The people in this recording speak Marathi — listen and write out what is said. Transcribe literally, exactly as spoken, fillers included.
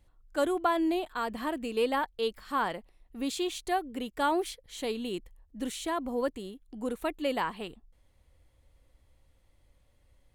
करूबांने आधार दिलेला एक हार विशिष्ट ग्रीकांश शैलीत दृश्याभोवती गुरफटलेला आहे.